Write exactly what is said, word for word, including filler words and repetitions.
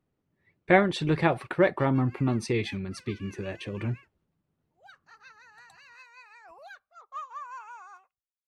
Parents should look out for correct grammar and pronunciation when speaking to their children.